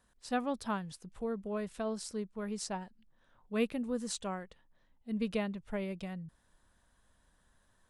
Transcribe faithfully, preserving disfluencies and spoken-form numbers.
Several times the poor boy fell asleep where he sat, wakened with a start, and began to pray again.